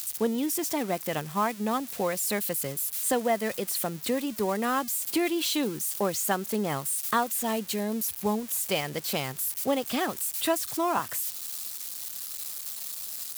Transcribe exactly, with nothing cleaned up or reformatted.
when use is directed on hard, non-porous surfaces. So whether it's from dirty doorknobs, dirty shoes, or something else, outside germs won't stand the chance. When it counts, trust Clorox.